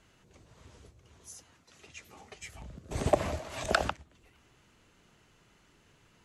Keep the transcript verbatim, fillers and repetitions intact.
Get your phone, get your phone.